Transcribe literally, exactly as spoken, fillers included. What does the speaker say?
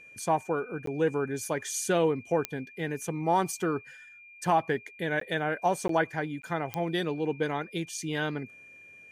software are delivered is like so important, and it's a monster topic. And I and I also liked how you kind of honed in a little bit on H C M and